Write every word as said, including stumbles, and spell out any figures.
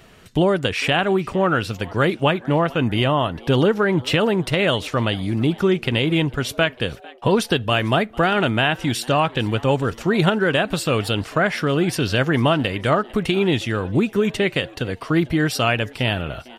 Explore the shadowy corners of the Great White North and beyond, delivering chilling tales from a uniquely Canadian perspective. Hosted by Mike Brown and Matthew Stockton with over three hundred episodes and fresh releases every Monday, Dark Poutine is your weekly ticket to the creepier side of Canada.